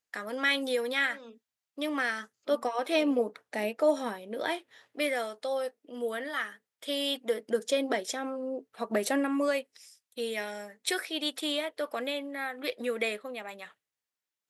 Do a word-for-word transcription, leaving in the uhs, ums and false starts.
Cảm ơn Mai nhiều nha. Ừm. Nhưng mà tôi có thêm một cái câu hỏi nữa ấy. Bây giờ tôi muốn là thi được được trên bảy trăm hoặc bảy trăm năm mươi thì, ờ, trước khi đi thi ấy, tôi có nên, a, luyện nhiều đề không nhỉ bà nhỉ?